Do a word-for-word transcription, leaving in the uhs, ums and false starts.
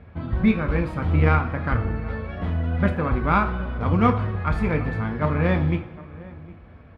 bigarren zatia dakargu. Beste bari ba, lagunok, hasi gaitezen gaur ere mik